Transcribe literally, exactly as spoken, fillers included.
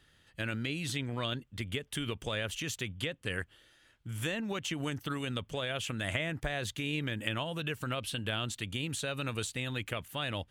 an amazing run to get to the playoffs, just to get there. Then what you went through in the playoffs from the hand pass game and, and all the different ups and downs to game seven of a Stanley Cup final.